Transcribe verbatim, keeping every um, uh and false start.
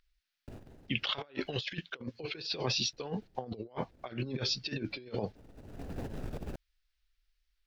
Il travaille ensuite comme professeur assistant en droit à l'université de Téhéran.